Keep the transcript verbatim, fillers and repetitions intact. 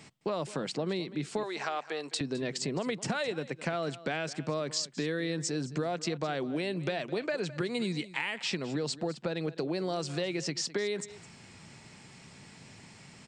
Well, first, let me, before we hop into the next team, let me tell you that the college basketball experience is brought to you by WynnBET. WynnBET is bringing you the action of real sports betting with the Wynn Las Vegas experience.